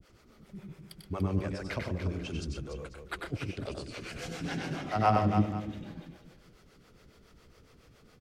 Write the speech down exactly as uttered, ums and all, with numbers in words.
My mum gets a couple of conclusions in the book. um,